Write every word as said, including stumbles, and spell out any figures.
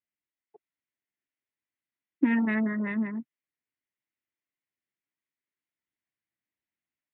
হুম, হুম, হুম, হুম, হুম।